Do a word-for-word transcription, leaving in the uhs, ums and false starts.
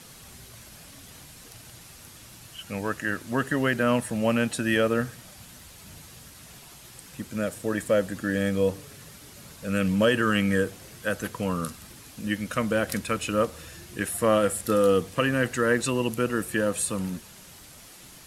Just going to work your, work your way down from one end to the other, keeping that forty-five degree angle, and then mitering it at the corner. You can come back and touch it up. If, uh, if the putty knife drags a little bit, or if you have some